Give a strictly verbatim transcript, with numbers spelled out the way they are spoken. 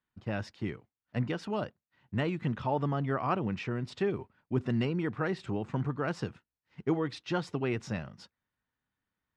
Podcast Q. And guess what? Now you can call them on your auto insurance too with the Name Your Price tool from Progressive. It works just the way it sounds.